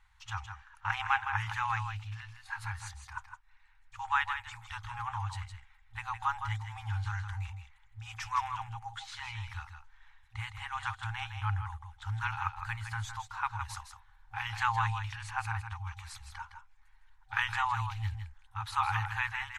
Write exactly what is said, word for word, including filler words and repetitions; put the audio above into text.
주장 아이만 알자와 얘기를 사살했습니다. 조 바이든 미국 대통령은 어제 백악관 대국민 연설을 통해 미 중앙정보국 씨아이에이가 대테러 작전의 일환으로 전날 아프가니스탄 수도 카불에서 알자와히리를 사살했다고 밝혔습니다. 알자와히리는 앞서 알카에다의